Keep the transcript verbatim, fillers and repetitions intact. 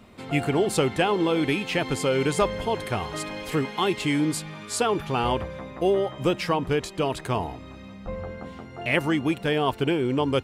You can also download each episode as a podcast through iTunes, SoundCloud, or the trumpet dot com. Every weekday afternoon on the